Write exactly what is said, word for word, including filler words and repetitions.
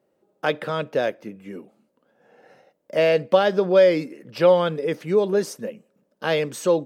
I contacted you. And by the way, John, if you're listening, I am so